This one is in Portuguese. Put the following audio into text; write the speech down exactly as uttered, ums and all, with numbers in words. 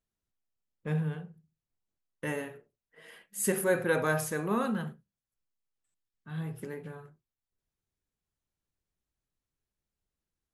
Aham. É. Você foi para Barcelona? Ai, que legal.